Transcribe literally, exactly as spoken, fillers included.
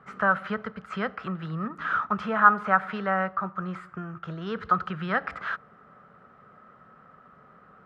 Das ist der vierte Bezirk in Wien und hier haben sehr viele Komponisten gelebt und gewirkt.